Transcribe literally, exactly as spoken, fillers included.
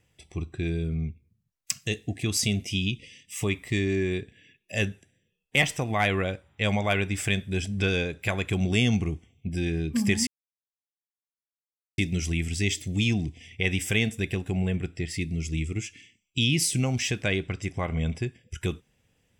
porque o que eu senti foi que a, esta Lyra é uma Lyra diferente das, daquela que eu me lembro de, de ter uhum. sido nos livros. Este Will é diferente daquele que eu me lembro de ter sido nos livros, e isso não me chateia particularmente, porque eu